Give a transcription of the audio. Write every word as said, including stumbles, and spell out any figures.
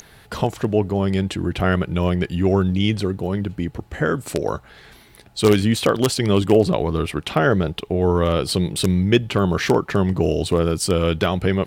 comfortable going into retirement knowing that your needs are going to be prepared for. So as you start listing those goals out, whether it's retirement or uh, some some midterm or short-term goals, whether it's a down payment